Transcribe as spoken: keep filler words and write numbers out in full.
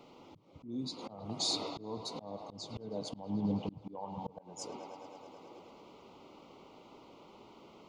Louis Kahne's works are considered as monumental beyond modernism.